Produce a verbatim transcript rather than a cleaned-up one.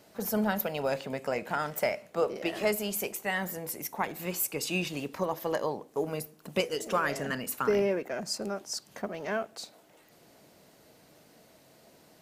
Because sometimes when you're working with glue, can't it? But yeah. because E six thousand is quite viscous, usually you pull off a little, almost the bit that's dried yeah. and then it's fine. There we go, so that's coming out.